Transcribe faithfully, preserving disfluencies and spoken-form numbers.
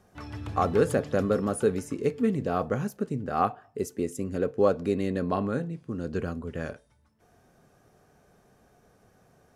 අද සැප්තැම්බර් මාස විසි එක් වෙනිදා බ්‍රහස්පතින්දා එස් බී එස් සිංහල පුවත් ගෙනෙන මම නිපුණ දොඩංගොඩ.